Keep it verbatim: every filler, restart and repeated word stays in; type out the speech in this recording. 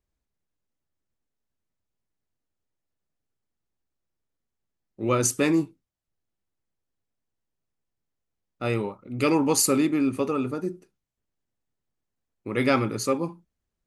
واسباني. ايوه، جاله البص صليبي الفتره اللي فاتت ورجع من الاصابه.